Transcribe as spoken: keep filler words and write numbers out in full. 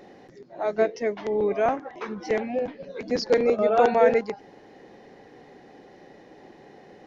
agategura ingemu igizwe n'igikoma n'igitoki